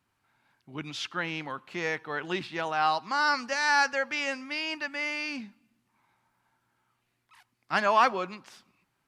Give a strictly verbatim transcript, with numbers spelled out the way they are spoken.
Wouldn't scream or kick or at least yell out, "Mom, Dad, they're being mean to me." I know I wouldn't.